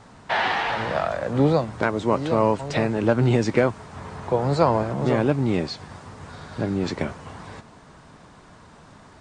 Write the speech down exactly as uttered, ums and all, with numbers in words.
Il y a douze ans. That was what, twelve, ten, eleven years ago? Quoi, onze ans, ouais. onze yeah, ans. eleven years. eleven years ago.